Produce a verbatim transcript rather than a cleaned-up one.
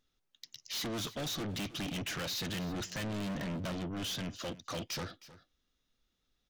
She was also deeply interested in Ruthenian and Belarusian folk culture.